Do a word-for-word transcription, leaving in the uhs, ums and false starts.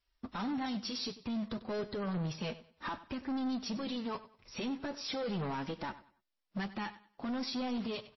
万が一失点と好投を見せ、はっぴゃくにちぶりの先発勝利を挙げた。また、この試合で